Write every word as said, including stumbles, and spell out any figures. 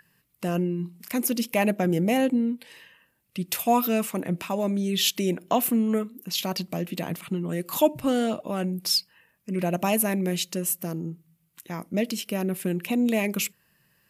dann kannst du dich gerne bei mir melden. Die Tore von Empower Me stehen offen. Es startet bald wieder einfach eine neue Gruppe und wenn du da dabei sein möchtest, dann ja, melde dich gerne für ein Kennenlerngespräch.